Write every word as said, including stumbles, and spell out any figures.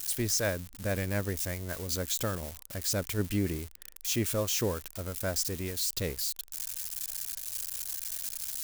must be said that in everything that was external, except her beauty, she fell short of a fastidious taste.